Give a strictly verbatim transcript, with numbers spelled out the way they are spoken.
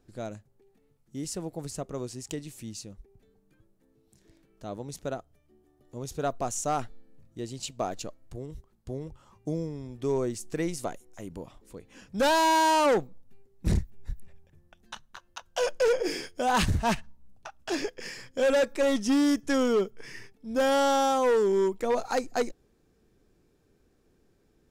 Cara, isso eu vou confessar pra vocês que é difícil. Tá, vamos esperar. Vamos esperar passar. E a gente bate, ó. Pum, pum. Um, dois, três, vai. Aí, boa, foi. Não! Eu não acredito! Não! Calma. Ai, ai.